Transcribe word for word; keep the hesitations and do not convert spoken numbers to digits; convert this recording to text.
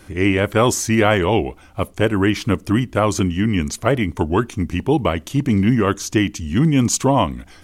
A F L C I O, a federation of three thousand unions fighting for working people by keeping New York State union strong,